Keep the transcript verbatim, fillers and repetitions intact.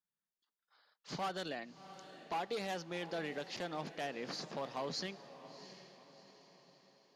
Fatherland Party has made the reduction of tariffs for housing